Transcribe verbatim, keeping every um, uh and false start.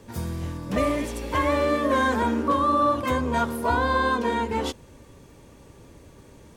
Mit hellem Bogen nach vorne.